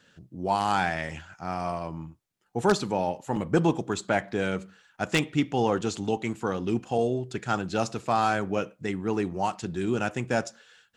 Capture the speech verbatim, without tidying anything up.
Why? Um, well, first of all, from a biblical perspective, I think people are just looking for a loophole to kind of justify what they really want to do. And I think that's